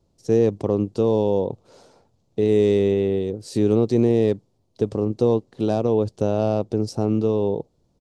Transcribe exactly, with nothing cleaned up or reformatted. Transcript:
Este, de pronto, eh, si uno no tiene de pronto claro o está pensando